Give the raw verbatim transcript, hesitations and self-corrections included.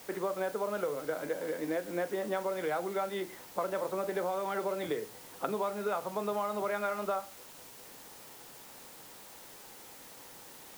പറ്റി നേരത്തെ പറഞ്ഞല്ലോ, നേരത്തെ ഞാൻ പറഞ്ഞില്ലേ, രാഹുൽ ഗാന്ധി പറഞ്ഞ പ്രസംഗത്തിൻ്റെ ഭാഗമായിട്ട് പറഞ്ഞില്ലേ, അന്ന് പറഞ്ഞത് അസംബന്ധമാണെന്ന് പറയാൻ കാരണം എന്താ?